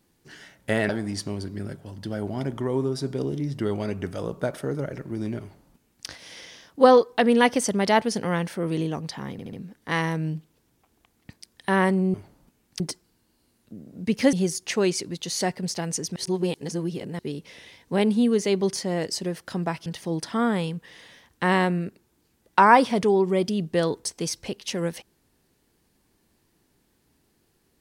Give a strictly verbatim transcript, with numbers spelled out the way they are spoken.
And having these moments of being like, well, do I want to grow those abilities? Do I want to develop that further? I don't really know. Well, I mean, like I said, my dad wasn't around for a really long time. Um, and because his choice, it was just circumstances. When he was able to sort of come back into full time, um, I had already built this picture of